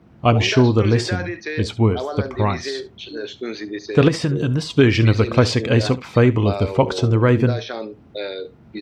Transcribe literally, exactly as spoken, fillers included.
I'm sure the lesson is worth the price. The lesson in this version of the classic Aesop fable of the fox and the raven